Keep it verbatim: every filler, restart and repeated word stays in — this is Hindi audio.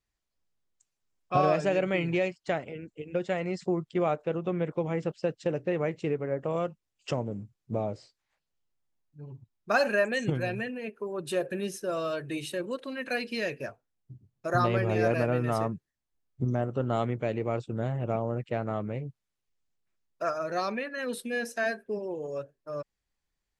और हाँ वैसे ये अगर मैं भी है। इंडिया चा, इंडो चाइनीज फूड की बात करूँ तो मेरे को भाई सबसे अच्छे लगता है भाई चिली पटेटो और चाउमिन, बस। हम्म। भाई रेमेन, हम्म। रेमेन एक वो जापानीज डिश है, वो तूने ट्राई किया है क्या? नहीं रामेन भाई या यार, मैंने तो रेमेन ऐसे। नाम मैंने तो नाम ही पहली बार सुना है, रावण क्या नाम है? अ, रामेन है, उसमें शायद वो